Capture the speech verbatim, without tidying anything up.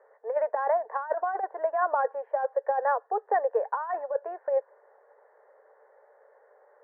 ನೀಡಿದ್ದಾರೆ. ಧಾರವಾಡ ಜಿಲ್ಲೆಯ ಮಾಜಿ ಶಾಸಕನ ಪುತ್ರನಿಗೆ ಆ ಯುವತಿ ಫೇಸ್